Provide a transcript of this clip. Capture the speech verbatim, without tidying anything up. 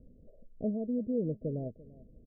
And how do you do, Mister Love?